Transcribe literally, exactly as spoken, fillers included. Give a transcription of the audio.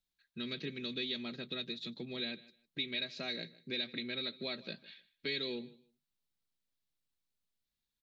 No me terminó de llamar tanto la atención como la primera saga, de la primera a la cuarta, pero